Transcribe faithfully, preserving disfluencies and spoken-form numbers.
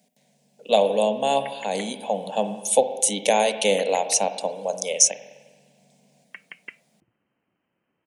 流浪貓喺紅磡福志街嘅垃圾桶搵野食